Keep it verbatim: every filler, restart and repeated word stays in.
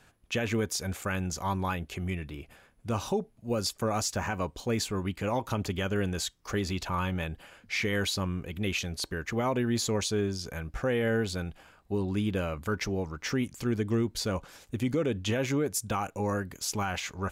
Jesuits and Friends online community. The hope was for us to have a place where we could all come together in this crazy time and share some Ignatian spirituality resources and prayers, and we'll lead a virtual retreat through the group. So if you go to jesuits.org slash